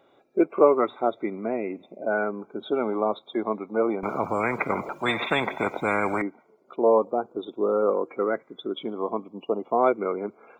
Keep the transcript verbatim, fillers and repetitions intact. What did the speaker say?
Good progress has been made. Um, considering we lost two hundred million of our income, we think that uh, we've clawed back, as it were, or corrected to the tune of one hundred twenty-five million.